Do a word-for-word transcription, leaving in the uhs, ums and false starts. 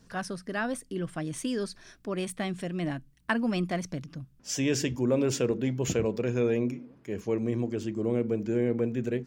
casos graves y los fallecidos por esta enfermedad, argumenta el experto. Sigue circulando el serotipo cero tres de dengue, que fue el mismo que circuló en el veintidós y en el veintitrés,